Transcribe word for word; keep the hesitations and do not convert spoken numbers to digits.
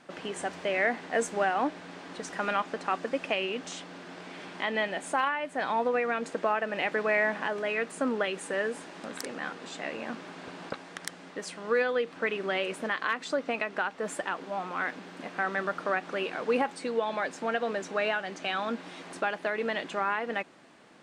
A piece up there as well, just coming off the top of the cage. And then the sides and all the way around to the bottom and everywhere, I layered some laces. Let's zoom out to show you. This really pretty lace, and I actually think I got this at Walmart, if I remember correctly. We have two Walmarts. One of them is way out in town. It's about a thirty minute drive, and I